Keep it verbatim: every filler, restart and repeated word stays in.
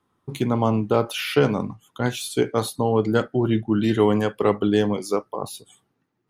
Киномандат Шеннон в качестве основы для урегулирования проблемы запасов.